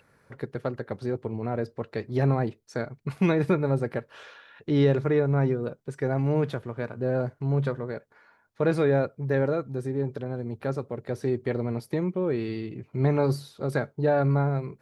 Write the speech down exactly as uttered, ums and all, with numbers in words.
porque te falta capacidad pulmonar, es porque ya no hay, o sea, no hay de dónde más sacar. Y el frío no ayuda, es que da mucha flojera, de verdad, mucha flojera. Por eso ya, de verdad, decidí entrenar en mi casa porque así pierdo menos tiempo y menos, o sea, ya más,